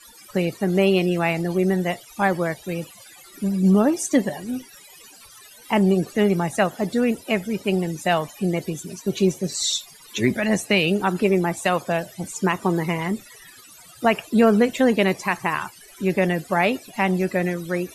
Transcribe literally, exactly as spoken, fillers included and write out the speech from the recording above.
clear for me anyway, and the women that I work with, most of them, and including myself, are doing everything themselves in their business, which is the stupidest thing. I'm giving myself a, a smack on the hand. Like, you're literally going to tap out. You're going to break and you're going to reap